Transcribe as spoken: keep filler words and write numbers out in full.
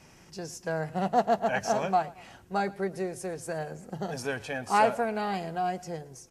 Just our Excellent. my, my producer says. Is there a chance? Eye uh, for an eye in iTunes.